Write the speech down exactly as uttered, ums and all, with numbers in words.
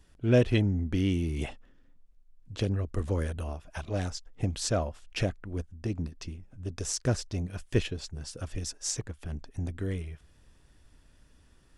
"Let him be." General Pervoyedov at last himself checked with dignity the disgusting officiousness of his sycophant in the grave.